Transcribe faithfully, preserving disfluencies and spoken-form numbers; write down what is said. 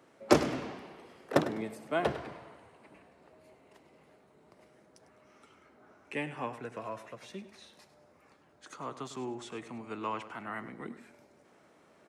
Against the back. Again, half leather, half cloth seats. This car does also come with a large panoramic roof.